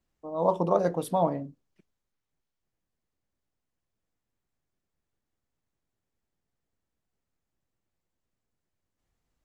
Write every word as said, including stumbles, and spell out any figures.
واخد رايك واسمعه يعني.